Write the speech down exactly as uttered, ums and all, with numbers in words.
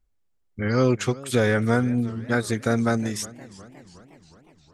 Ya, çok güzel ya. Ben gerçekten ben de istedim.